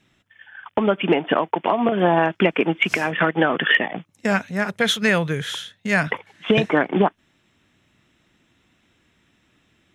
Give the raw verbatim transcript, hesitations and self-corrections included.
Omdat die mensen ook op andere plekken in het ziekenhuis hard nodig zijn. Ja, ja, het personeel dus. Ja. Zeker, ja.